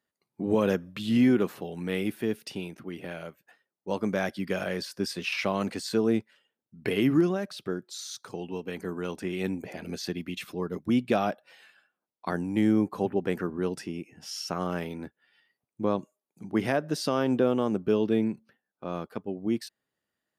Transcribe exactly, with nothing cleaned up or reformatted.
What a beautiful May fifteenth we have. Welcome back, you guys. This is Sean Casilli, Bay Real Experts, Coldwell Banker Realty in Panama City Beach, Florida. We got our new Coldwell Banker Realty sign. Well, we had the sign done on the building uh, a couple weeks